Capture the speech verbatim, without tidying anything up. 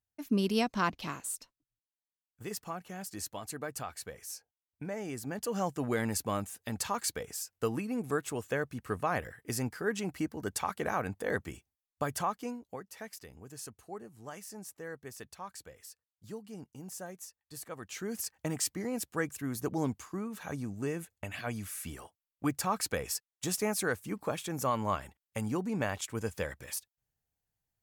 Media Podcast. This podcast is sponsored by Talkspace. May is Mental Health Awareness Month, and Talkspace, the leading virtual therapy provider, is encouraging people to talk it out in therapy. By talking or texting with a supportive, licensed therapist at Talkspace, you'll gain insights, discover truths, and experience breakthroughs that will improve how you live and how you feel. With Talkspace, just answer a few questions online, and you'll be matched with a therapist.